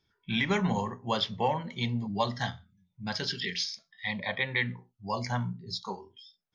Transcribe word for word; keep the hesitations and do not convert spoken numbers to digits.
Livermore was born in Waltham, Massachusetts and attended Waltham Schools.